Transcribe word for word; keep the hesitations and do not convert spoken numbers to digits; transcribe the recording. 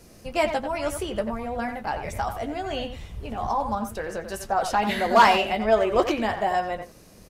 Again, the more you'll see, the more you'll learn about yourself. And really, you know, all monsters are just about shining the light and really looking at them and